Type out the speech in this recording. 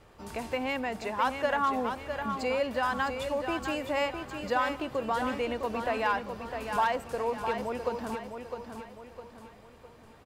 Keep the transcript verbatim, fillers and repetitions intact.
कहते हैं मैं जिहाद कर रहा हूँ, जेल जाना छोटी चीज है, जान की कुर्बानी देने को भी तैयार। बाईस करोड़ के मुल्क को धमकी